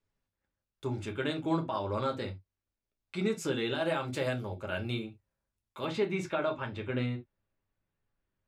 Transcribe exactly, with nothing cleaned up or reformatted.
तुमचेकडेन कोण पावलो ना ते. कितें चलयलां रे आमच्या ह्या नोकरांनी. कशे दीस काडप हांचेकडेन?